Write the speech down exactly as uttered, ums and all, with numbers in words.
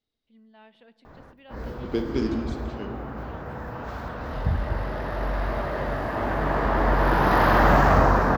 Filmler açıkçası biraz da Bad Bad ilgimi çekiyor.